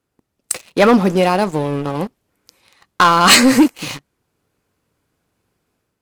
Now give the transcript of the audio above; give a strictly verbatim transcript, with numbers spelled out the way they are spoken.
Já mám hodně ráda volno a